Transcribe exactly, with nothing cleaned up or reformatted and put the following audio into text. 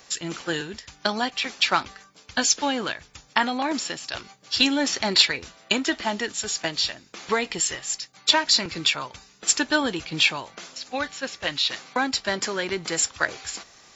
include electric trunk, a spoiler, an alarm system, keyless entry, independent suspension, brake assist, traction control, stability control, sport suspension, front ventilated disc brakes,